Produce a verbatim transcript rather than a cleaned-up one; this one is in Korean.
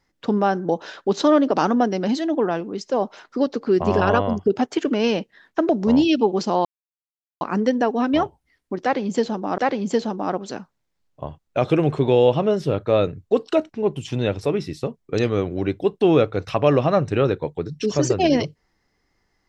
돈만 뭐 오천 원인가 만 원만 내면 해주는 걸로 알고 있어. 그것도 그 네가 알아본 아, 그 파티룸에 한번 어, 문의해 보고서 안 된다고 하면 어, 우리 다른 인쇄소 한번 알아, 다른 인쇄소 한번 알아보자. 어. 야, 그러면 그거 하면서 약간 꽃 같은 것도 주는 약간 서비스 있어? 왜냐면 우리 꽃도 약간 다발로 하나는 드려야 될 것 같거든. 그 축하한다는 스승의 의미로.